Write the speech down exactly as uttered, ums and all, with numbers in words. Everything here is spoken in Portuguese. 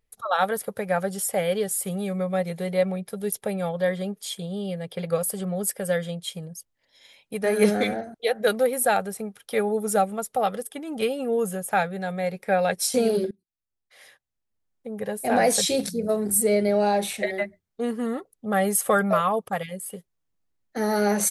Palavras que eu pegava de série, assim, e o meu marido, ele é muito do espanhol da Argentina, que ele gosta de músicas argentinas. E daí ele Ah, ia dando risada, assim, porque eu usava umas palavras que ninguém usa, sabe, na América Latina. sim. É Engraçado mais essa chique, diferença. vamos dizer, né? Eu acho, né? Uhum, mais formal, parece. Ah,